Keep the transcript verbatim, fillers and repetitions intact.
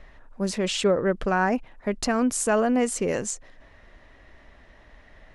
was her short reply, her tone sullen as his.